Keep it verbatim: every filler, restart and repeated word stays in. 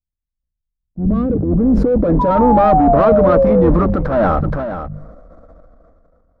કુમાર ઓગણીસો પંચાણું માં વિભાગમાંથી નિવૃત્ત થયા થયા